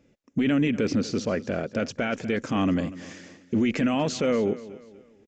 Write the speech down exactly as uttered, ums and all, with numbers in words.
We don't need businesses like that. That's bad for the economy. We can also